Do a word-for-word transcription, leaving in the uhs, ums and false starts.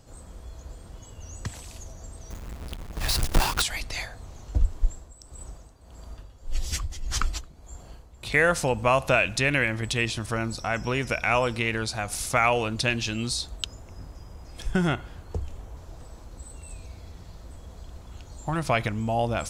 There's a fox right there. Careful about that dinner invitation, friends. I believe the alligators have foul intentions. I wonder if I can maul that